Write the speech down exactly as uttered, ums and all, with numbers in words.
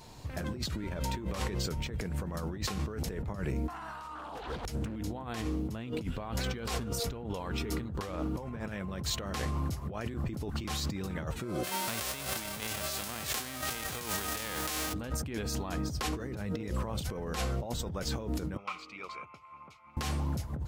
At least we have two buckets of chicken from our recent birthday party. Dude, why? Lanky Box Justin stole our chicken, bruh. Oh man, I am like starving. Why do people keep stealing our food? I think we may have some ice cream cake over there. Let's get a slice. Great idea, Crossbower. Also, let's hope that no one steals it.